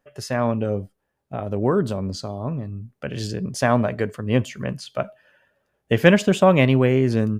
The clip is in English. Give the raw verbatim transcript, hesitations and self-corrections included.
the sound of uh, the words on the song, and but it just didn't sound that good from the instruments. But they finished their song anyways, and